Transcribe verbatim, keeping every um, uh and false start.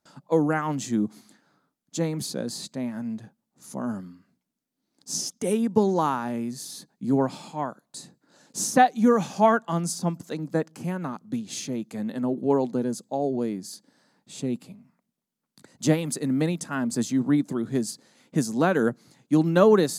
around you. James says, stand firm. Stabilize your heart. Set your heart on something that cannot be shaken in a world that is always shaking. James, and many times as you read through his, his letter, you'll notice